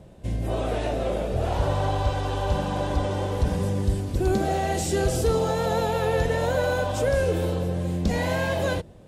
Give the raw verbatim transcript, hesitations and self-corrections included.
Precious